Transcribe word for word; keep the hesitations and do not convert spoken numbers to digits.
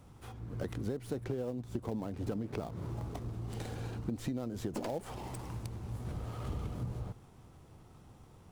selbsterklärend, sie kommen eigentlich damit klar. Benzinhahn ist jetzt auf.